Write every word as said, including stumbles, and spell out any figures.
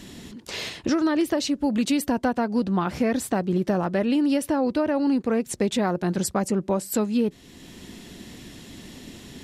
Jurnalista și publicistă Tata Gutmacher, stabilită la Berlin, este autoarea unui proiect special pentru spațiul post-sovietic.